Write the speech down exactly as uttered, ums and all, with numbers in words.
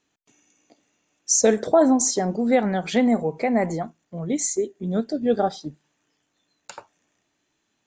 Seuls trois anciens gouverneurs généraux canadiens ont laissé une autobiographie.